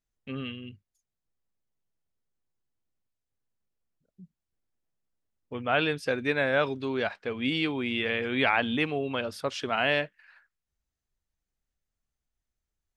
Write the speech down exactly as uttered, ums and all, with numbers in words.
امم. والمعلم سردينة ياخده ويحتويه وي- ويعلمه وما يأثرش معاه.